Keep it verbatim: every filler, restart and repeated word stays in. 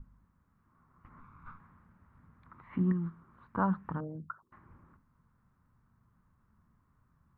Фильм Стартрек.